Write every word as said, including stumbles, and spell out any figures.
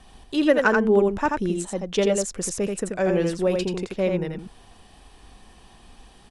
Even unborn puppies had jealous prospective owners waiting to claim them.